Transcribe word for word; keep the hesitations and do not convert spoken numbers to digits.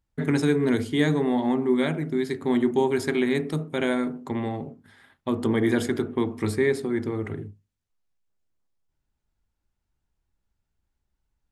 con esa tecnología como a un lugar y tú dices como yo puedo ofrecerles esto para como automatizar ciertos pro- procesos y todo el rollo.